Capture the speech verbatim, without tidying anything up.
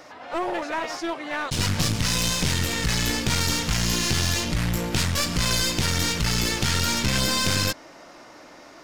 Oh, lâche rien.